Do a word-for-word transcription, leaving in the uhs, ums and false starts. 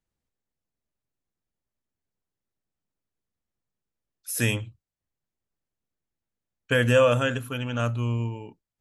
Sim. Perdeu, aham, ele foi eliminado